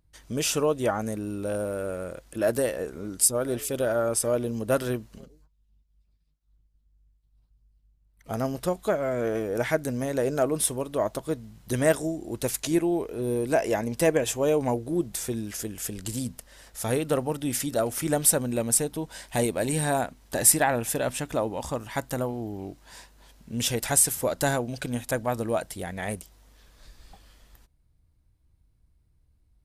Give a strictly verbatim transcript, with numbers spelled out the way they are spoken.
مش راضي عن ال- الأداء، سواء للفرقة سواء للمدرب. أنا متوقع آه، إلى حد ما، لأن ألونسو برضو أعتقد دماغه وتفكيره آه، لا يعني متابع شوية وموجود في ال- في ال- في الجديد، فهيقدر برضو يفيد، أو في لمسة من لمساته هيبقى ليها تأثير على الفرقة بشكل أو بآخر، حتى لو مش هيتحسب في وقتها وممكن يحتاج بعض الوقت يعني عادي.